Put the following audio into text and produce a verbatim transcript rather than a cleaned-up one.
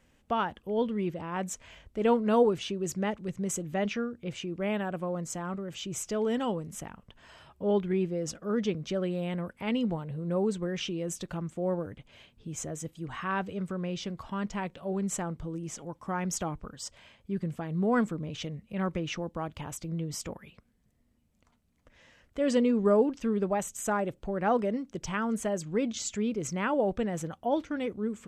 But, Old Reeve adds, they don't know if she was met with misadventure, if she ran out of Owen Sound, or if she's still in Owen Sound. Old Reeve is urging Gillian or anyone who knows where she is to come forward. He says if you have information, contact Owen Sound Police or Crime Stoppers. You can find more information in our Bayshore Broadcasting news story. There's a new road through the west side of Port Elgin. The town says Ridge Street is now open as an alternate route